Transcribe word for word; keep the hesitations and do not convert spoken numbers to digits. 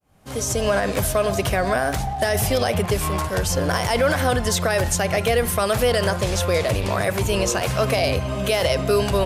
This thing when I'm in front of the camera, that I feel like a different person. I, I don't know how to describe it. It's like I get in front of it and nothing is weird anymore. Everything is like, okay, get it, boom, boom.